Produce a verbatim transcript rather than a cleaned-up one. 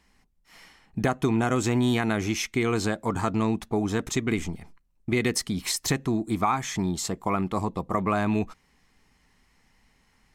Datum narození Jana Žižky lze odhadnout pouze přibližně. Vědeckých střetů i vášní se kolem tohoto problému